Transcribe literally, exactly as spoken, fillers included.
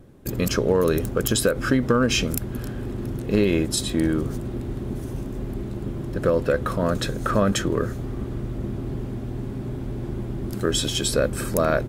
intraorally, but just that pre-burnishing aids to develop that cont contour versus just that flat